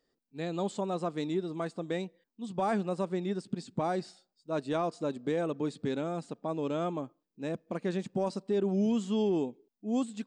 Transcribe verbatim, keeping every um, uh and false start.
né, não só nas avenidas, mas também nos bairros, nas avenidas principais, Cidade Alta, Cidade Bela, Boa Esperança, Panorama, né, para que a gente possa ter o uso, o uso de